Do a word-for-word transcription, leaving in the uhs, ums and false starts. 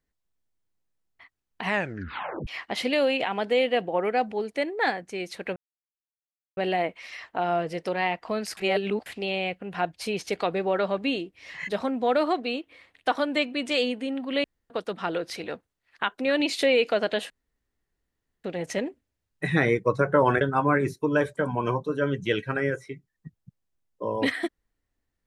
হ্যাঁ, আসলে ওই আমাদের বড়রা বলতেন না যে ছোটবেলায়, আহ, যে তোরা এখন স্কোয়ার লুক নিয়ে এখন ভাবছিস যে কবে বড় হবি, যখন বড় হবি তখন দেখবি যে এই দিনগুলোই কত ভালো ছিল। আপনিও নিশ্চয়ই এই কথাটা শুনেছেন। হ্যাঁ, এই কথাটা অনেক, আমার স্কুল লাইফটা মনে হতো যে আমি জেলখানায় আছি। তো